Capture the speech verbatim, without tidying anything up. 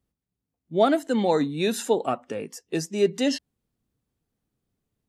One of the more useful updates is the addition